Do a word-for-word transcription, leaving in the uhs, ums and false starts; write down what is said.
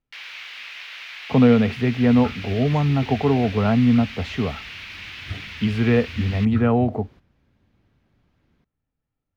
このようなヒゼキヤの傲慢な心をご覧になった主は、いずれ南ユダ王国